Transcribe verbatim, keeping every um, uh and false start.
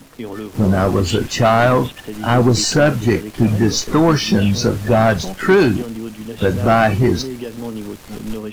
When I was a child, I was subject to distortions of God's truth, but by His